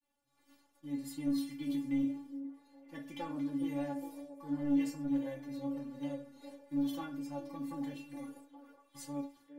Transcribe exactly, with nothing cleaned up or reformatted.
ये किसी स्ट्रेटेजिक नहीं है। टैक्टिकल मतलब ये है कि उन्होंने ये समझा है कि इस वक्त हिंदुस्तान के साथ कॉन्फ्रंटेशन है इस वक्त